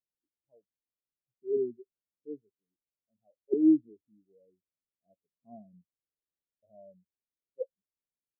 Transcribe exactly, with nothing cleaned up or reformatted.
how big physically and how over he was at the time. Um, but